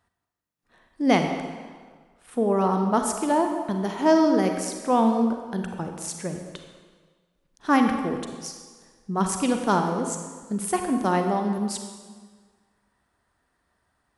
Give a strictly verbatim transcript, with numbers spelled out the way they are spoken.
Leg. Forearm muscular and the whole leg strong and quite straight. Hindquarters. Muscular thighs and second thigh long and strong.